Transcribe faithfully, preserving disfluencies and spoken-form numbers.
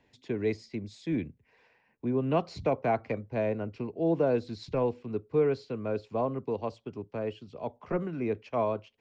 to arrest him soon. We will not stop our campaign until all those who stole from the poorest and most vulnerable hospital patients are criminally charged